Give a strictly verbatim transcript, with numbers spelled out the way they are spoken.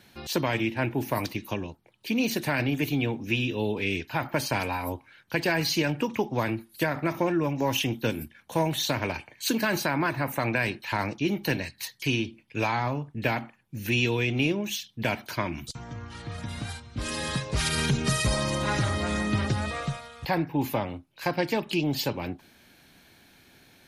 สบายดีท่านผู้ฟังที่เคารพที่นี่สถานีวิทยุ วี โอ เอ ภาคภาษาลาวกระจายเสียงทุกๆวันจากนครหลวงวอชิงตันของสหรัฐซึ่งท่านสามารถรับฟังได้ทางอินเทอร์เน็ตที่ ดับเบิลยู ดับเบิลยู ดับเบิลยู ดอท วี โอ เอ นิวส์ ดอท คอม ท่านผู้ฟังข้าพเจ้ากิ่งสวรรค์